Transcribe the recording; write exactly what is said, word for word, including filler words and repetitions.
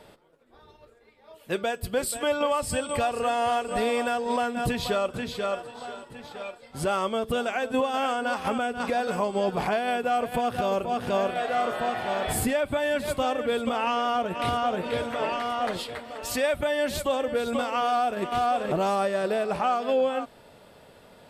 ثبت باسم الوصل كرار دين الله انتشر زامط العدوان احمد قالهم بحيدر فخر سيفه يشطر بالمعارك سيفه يشطر بالمعارك رايه للحق